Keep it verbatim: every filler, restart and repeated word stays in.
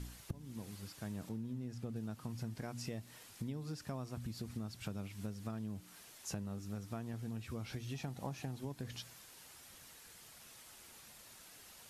Pomimo uzyskania unijnej zgody na koncentrację, nie uzyskała zapisów na sprzedaż w wezwaniu. Cena z wezwania wynosiła sześćdziesiąt osiem złotych